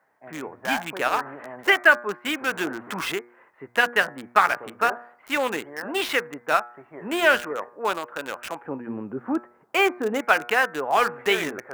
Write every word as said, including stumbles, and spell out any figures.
sur dix-huit carats, c'est impossible de le toucher, c'est interdit par la FIFA si on n'est ni chef d'État, ni un joueur ou un entraîneur champion du monde de foot, et ce n'est pas le cas de Rolf Dale.